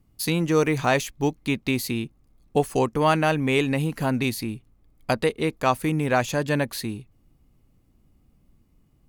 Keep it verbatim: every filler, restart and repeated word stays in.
ਅਸੀਂ ਜੋ ਰਿਹਾਇਸ਼ ਬੁੱਕ ਕੀਤੀ ਸੀ ਉਹ ਫੋਟੋਆਂ ਨਾਲ ਮੇਲ ਨਹੀਂ ਖਾਂਦੀ ਸੀ, ਅਤੇ ਇਹ ਕਾਫ਼ੀ ਨਿਰਾਸ਼ਾਜਨਕ ਸੀ।